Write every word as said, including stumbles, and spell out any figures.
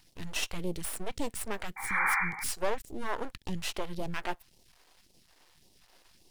anstelle des Mittagsmagazins um zwölf Uhr und anstelle der Magazine